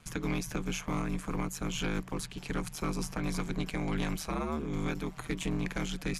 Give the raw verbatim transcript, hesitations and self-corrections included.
Z tego miejsca wyszła informacja, że polski kierowca zostanie zawodnikiem Williamsa. Według dziennikarzy tej